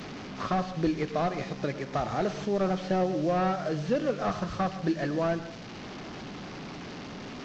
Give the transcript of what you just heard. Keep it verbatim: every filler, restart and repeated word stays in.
خاص بالإطار، يحط لك إطار على الصورة نفسها، والزر الآخر خاص بالألوان